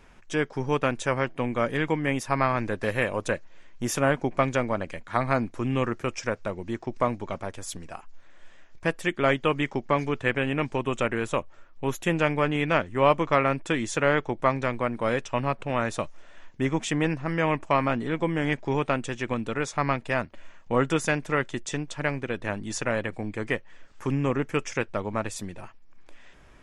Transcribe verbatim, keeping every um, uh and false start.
국제구호단체 활동가 일곱 명이 사망한 데 대해 어제 이스라엘 국방장관에게 강한 분노를 표출했다고 미 국방부가 밝혔습니다. 패트릭 라이더 미 국방부 대변인은 보도자료에서 오스틴 장관이 이날 요아브 갈란트 이스라엘 국방장관과의 전화통화에서 미국 시민 한 명을 포함한 일곱 명의 구호단체 직원들을 사망케 한 월드 센트럴 키친 차량들에 대한 이스라엘의 공격에 분노를 표출했다고 말했습니다.